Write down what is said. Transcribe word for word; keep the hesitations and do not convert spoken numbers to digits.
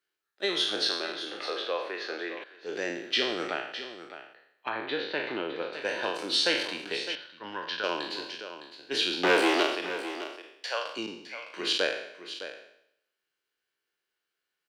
They also had some members of the post office and the then Gyrobank. I had just taken over the health and safety pitch from Roger Darlington. This was nervy enough, nervy enough. In deep respect, respect.